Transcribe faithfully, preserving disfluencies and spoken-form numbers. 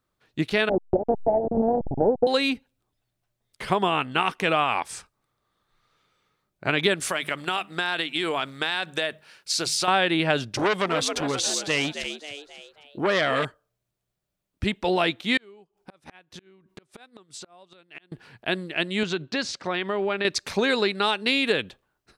You can't identify anyone verbally? Come on, knock it off. And again, Frank, I'm not mad at you. I'm mad that society has driven us to a state where people like you have had to defend themselves and, and, and, and use a disclaimer when it's clearly not needed.